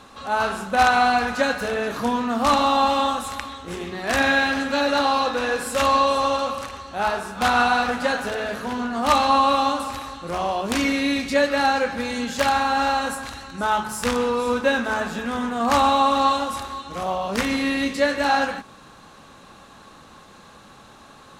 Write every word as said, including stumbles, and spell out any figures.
از برکت خونهاست این انقلاب صلح، از برکت خونهاست راهی که در پیش است، مقصود مجنون هاست راهی که در